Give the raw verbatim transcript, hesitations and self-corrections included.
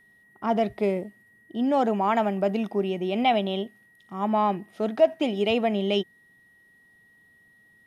அதற்கு இன்னொரு மாணவன் பதில் கூறியது என்னவெனில், ஆமாம், சொர்க்கத்தில் இறைவன் இல்லை,